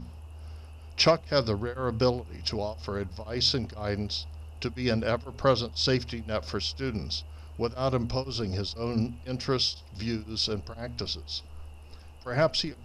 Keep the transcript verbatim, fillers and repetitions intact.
Chuck had the rare ability to offer advice and guidance, to be an ever-present safety net for students without imposing his own interests, views, and practices. Perhaps he